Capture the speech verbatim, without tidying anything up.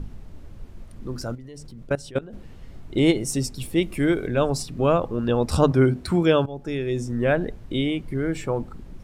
Donc c'est un business qui me passionne. Et c'est ce qui fait que là, en six mois, on est en train de tout réinventer Resignal et que je suis en...